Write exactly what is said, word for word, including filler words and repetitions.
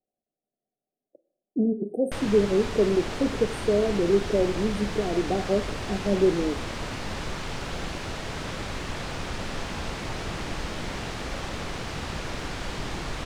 Il est considéré comme le précurseur de l'école musicale baroque aragonaise.